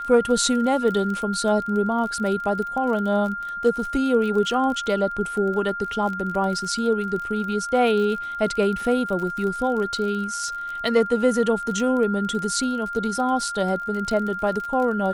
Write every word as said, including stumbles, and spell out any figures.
for it was soon evident from certain remarks made by the coroner that the theory which Archdale had put forward at the club and Bryce's hearing the previous day had gained favour with the authorities, and that the visit of the juryman to the scene of the disaster had been intended by the coroner